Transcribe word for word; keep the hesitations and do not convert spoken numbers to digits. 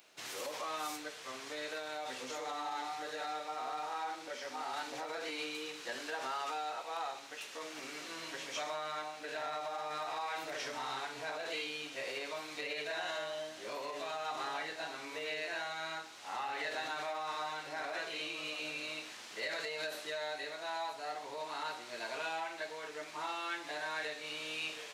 लोकां विश्वं वेद विश्ववान् प्रजावान् पशुमान् भवति चन्द्रमा वापां विश्वं विश्ववान् प्रजावान् पशुमान् भवति च एवं वेद यो वामायतनं वेद आयतनवान् भवति देवदेवस्य देवता सार्वभौमा सिंहलकलाण्डकोटिब्रह्माण्डनायकी